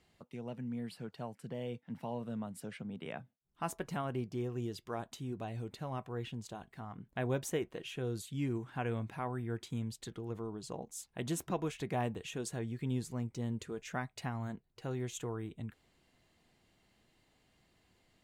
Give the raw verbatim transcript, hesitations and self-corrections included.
at the Eleven Mears Hotel today and follow them on social media. Hospitality Daily is brought to you by hotel operations dot com, my website that shows you how to empower your teams to deliver results. I just published a guide that shows how you can use LinkedIn to attract talent, tell your story, and